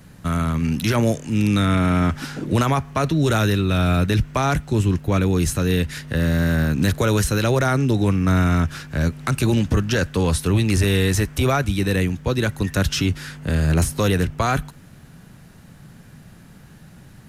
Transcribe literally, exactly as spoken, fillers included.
Uh, diciamo un, una mappatura del, del parco sul quale voi state eh, nel quale voi state lavorando con, eh, anche con un progetto vostro, quindi se, se ti va ti chiederei un po' di raccontarci eh, la storia del parco.